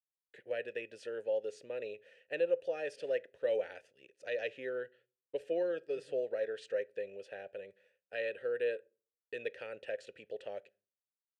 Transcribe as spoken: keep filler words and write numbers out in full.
Why do they deserve all this money? And it applies to, like, pro athletes. I, I hear, before this whole writer strike thing was happening, I had heard it in the context of people talk